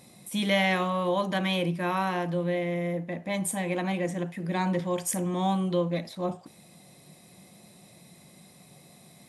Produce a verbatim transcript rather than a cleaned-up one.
stile Old America, dove pe- pensa che l'America sia la più grande forza al mondo, che su alcuni